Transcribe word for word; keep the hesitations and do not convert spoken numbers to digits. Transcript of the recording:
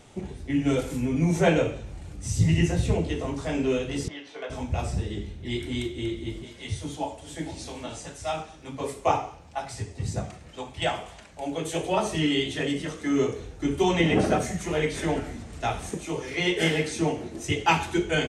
Une, une nouvelle civilisation qui est en train d'essayer de, de se mettre en place. Et, et, et, et, et, et ce soir, tous ceux qui sont dans cette salle ne peuvent pas accepter ça. Donc Pierre, on compte sur toi. J'allais dire que, que ton élection, ta future élection, ta future réélection, c'est acte un.